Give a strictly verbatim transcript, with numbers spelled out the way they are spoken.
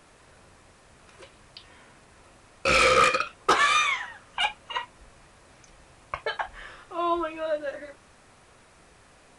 Oh my god, that hurt.